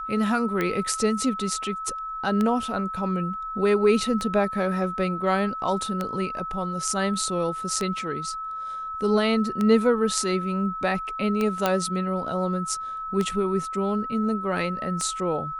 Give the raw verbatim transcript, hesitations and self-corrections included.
In Hungary, extensive districts are not uncommon, where wheat and tobacco have been grown alternately upon the same soil for centuries, the land never receiving back any of those mineral elements which were withdrawn in the grain and straw.